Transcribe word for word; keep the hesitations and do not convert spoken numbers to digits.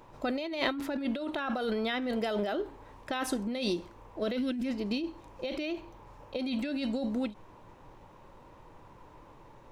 ko nene am fami dow tabal ñamirgal ngal kasuji nayi o regondirɗi ɗi ete eni jogi gobbuji